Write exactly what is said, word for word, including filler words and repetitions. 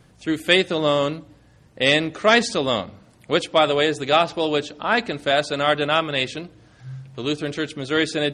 through faith alone in Christ alone, which, by the way, is the gospel which I confess in our denomination, the Lutheran Church Missouri Synod